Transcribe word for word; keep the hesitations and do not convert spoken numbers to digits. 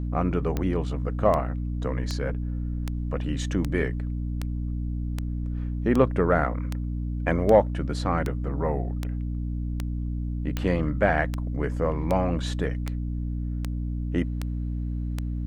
"Under the wheels of the car," Tony said. "But he's too big." He looked around and walked to the side of the road. He came back with a long stick. He